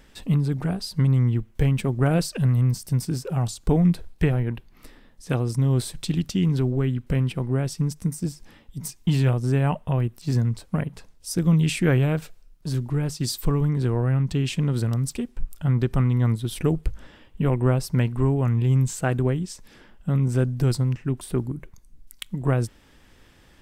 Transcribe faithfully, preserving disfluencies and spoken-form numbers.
in the grass, meaning you paint your grass and instances are spawned, period. There's no subtlety in the way you paint your grass instances, it's either there or it isn't, right? Second issue I have, the grass is following the orientation of the landscape, and depending on the slope, your grass may grow and lean sideways, and that doesn't look so good. Grass.